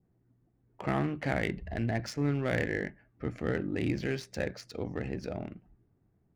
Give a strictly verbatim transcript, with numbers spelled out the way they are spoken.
Cronkite, an excellent writer, preferred Lasser's text over his own.